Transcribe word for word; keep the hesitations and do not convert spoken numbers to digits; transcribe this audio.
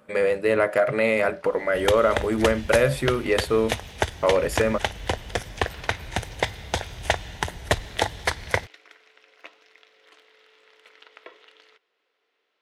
me vende la carne al por mayor a muy buen precio y eso favorece más.